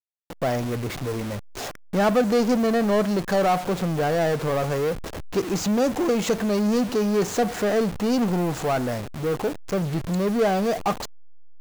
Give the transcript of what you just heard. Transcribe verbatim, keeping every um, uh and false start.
पाएंगे डिक्शनरी में। यहाँ पर देखिए मैंने नोट लिखा और आपको समझाया है थोड़ा सा ये कि इसमें कोई शक नहीं है कि ये सब फ़ेल तीन हरूफ वाले हैं। देखो सब जितने भी आएंगे